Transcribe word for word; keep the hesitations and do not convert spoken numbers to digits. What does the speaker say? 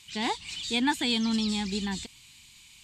என்ன செய்யணும் நீங்கள் அப்படின்னாக்க